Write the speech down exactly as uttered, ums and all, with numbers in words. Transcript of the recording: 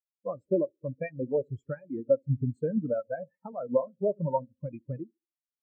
Ron Phillips from Family Voice Australia got some concerns about that. Hello, Ron. Welcome along to twenty twenty.